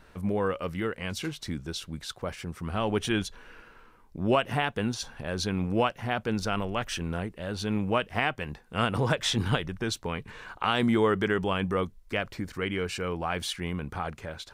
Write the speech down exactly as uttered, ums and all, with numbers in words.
more of your answers to this week's question from hell, which is, what happens, as in what happens on election night, as in what happened on election night at this point. I'm your Bitter, Blind, Broke, Gap-Toothed radio show, live stream, and podcast